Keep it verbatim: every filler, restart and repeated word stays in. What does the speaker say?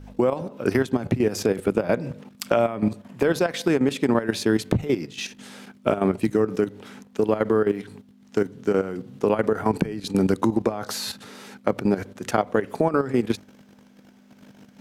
Well, here's my P S A for that. Um, there's actually a Michigan Writer Series page. Um, if you go to the, the library, the, the, the library homepage, and then the Google box up in the, the top right corner, you just